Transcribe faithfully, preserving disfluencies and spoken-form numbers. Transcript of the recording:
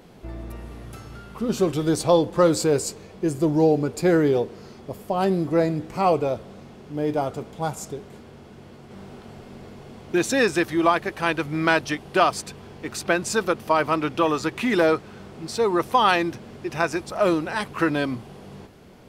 Crucial to this whole process is the raw material, a fine-grained powder made out of plastic. This is, if you like, a kind of magic dust, expensive at five hundred dollars a kilo, and so refined it has its own acronym.